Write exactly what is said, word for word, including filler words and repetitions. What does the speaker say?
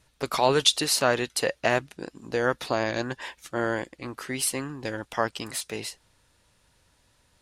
The college decided to ebb their plan for increasing their parking spaces.